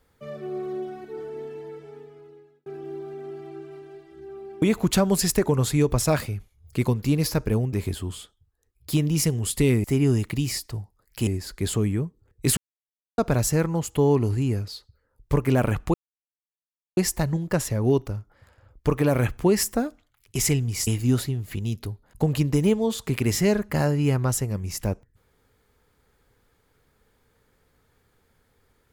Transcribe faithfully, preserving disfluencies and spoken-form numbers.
Hoy escuchamos este conocido pasaje que contiene esta pregunta de Jesús. ¿Quién dicen ustedes, misterio de Cristo, que es, que soy yo? Es una pregunta para hacernos todos los días, porque la respuesta nunca se agota, porque la respuesta es el misterio de Dios infinito, con quien tenemos que crecer cada día más en amistad.